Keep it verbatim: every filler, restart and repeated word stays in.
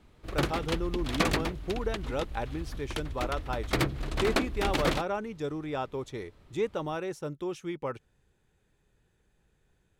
પ્રસાધનોનું નિયમન food and drug administration દ્વારા થાય છે, તેથી ત્યાં વધારાની જરૂરિયાતો છે જે તમારે સંતોષવી પડશે.